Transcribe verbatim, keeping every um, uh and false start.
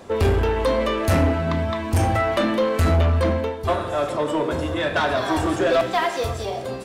要抽出我们今天的大奖住宿券了。佳姐姐，